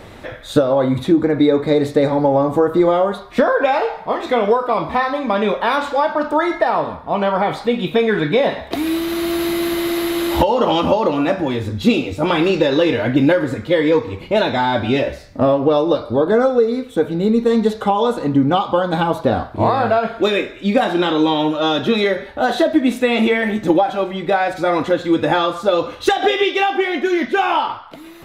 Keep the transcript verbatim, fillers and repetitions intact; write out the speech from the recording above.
So, are you two gonna be okay to stay home alone for a few hours? Sure, Daddy. I'm just gonna work on patenting my new Ass Wiper three thousand. I'll never have stinky fingers again. Hold on, hold on. That boy is a genius. I might need that later. I get nervous at karaoke, and I got I B S. Oh, uh, well, look, we're gonna leave, so if you need anything, just call us and do not burn the house down. Yeah. All right, Daddy. Wait, wait, you guys are not alone. Uh, Junior, uh, Chef Pee Pee staying here to watch over you guys because I don't trust you with the house. So, Chef Pee Pee, get up here and do your job!